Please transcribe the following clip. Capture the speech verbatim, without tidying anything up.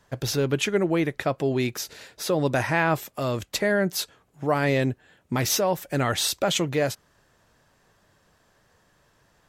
episode, but you're going to wait a couple weeks. So on the behalf of Terrence, Ryan, myself, and our special guest,